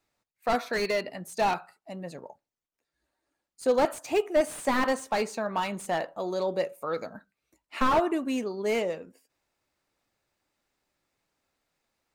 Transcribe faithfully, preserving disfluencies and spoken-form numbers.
frustrated and stuck and miserable. So let's take this satisficer mindset a little bit further. How do we live